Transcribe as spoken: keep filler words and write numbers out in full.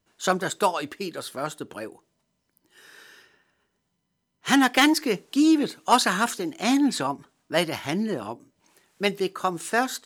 som der står i Peters første brev. Han har ganske givet også haft en anelse om, hvad det handlede om, men det kom først